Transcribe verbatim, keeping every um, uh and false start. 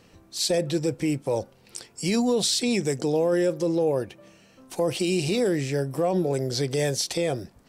said to the people, "You will see the glory of the Lord, for he hears your grumblings against him."